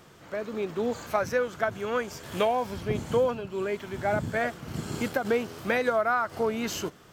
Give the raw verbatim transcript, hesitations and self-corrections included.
Pé do Mindu, fazer os gabiões novos no entorno do leito do Igarapé e também melhorar com isso